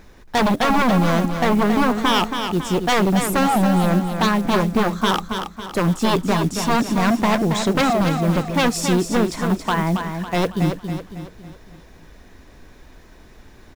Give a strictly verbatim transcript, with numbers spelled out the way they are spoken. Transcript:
二零二六年二月六号以及二零三零年八月六号，总计两千两百五十万美元的票息未偿还，而引